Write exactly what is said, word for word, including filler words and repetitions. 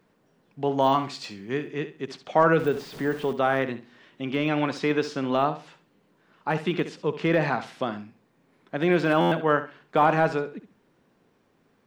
belongs to. It, it, it's part of the spiritual diet. And, and gang, I want to say this in love. I think it's okay to have fun. I think there's an element where God has a